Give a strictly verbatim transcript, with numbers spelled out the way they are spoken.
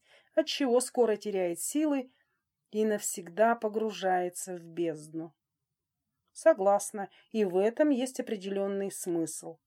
отчего скоро теряет силы и навсегда погружается в бездну. Согласна, и в этом есть определенный смысл.